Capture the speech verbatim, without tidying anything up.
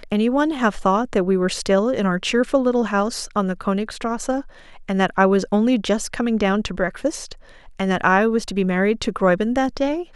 anyone have thought that we were still in our cheerful little house on the Königstrasse, and that I was only just coming down to breakfast, and that I was to be married to Gräuben that day?